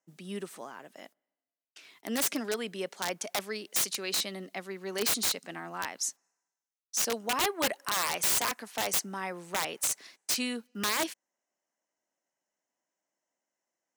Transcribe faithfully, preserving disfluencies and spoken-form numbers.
beautiful out of it. And this can really be applied to every situation and every relationship in our lives. So why would I sacrifice my rights to my